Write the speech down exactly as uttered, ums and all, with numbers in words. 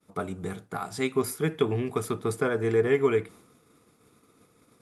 libertà, sei costretto comunque a sottostare a delle regole